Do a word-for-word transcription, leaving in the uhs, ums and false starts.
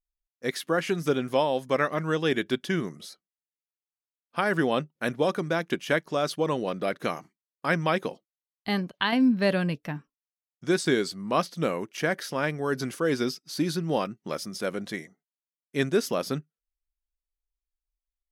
Expressions that involve but are unrelated to tombs. Hi everyone, and welcome back to Czech Class one oh one dot com. I'm Michael. And I'm Veronica. This is Must Know Czech Slang Words and Phrases, Season one, Lesson seventeen. In this lesson,